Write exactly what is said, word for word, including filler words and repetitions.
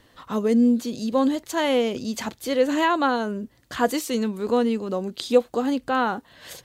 아 왠지 이번 회차에 이 잡지를 사야만 가질 수 있는 물건이고 너무 귀엽고 하니까